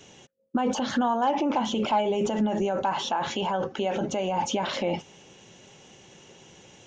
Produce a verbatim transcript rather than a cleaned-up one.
Mae technoleg yn gallu cael ei defnyddio bellach i helpu efo diet iachus.